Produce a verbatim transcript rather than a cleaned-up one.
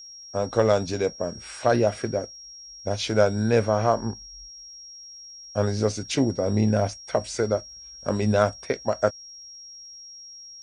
And Kalonji dey on fire for that. That should have never happened. And it's just the truth. I mean, I stop say that. I mean, I take my